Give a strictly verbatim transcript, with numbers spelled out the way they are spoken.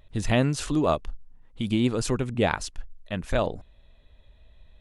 His hands flew up, he gave a sort of gasp, and fell.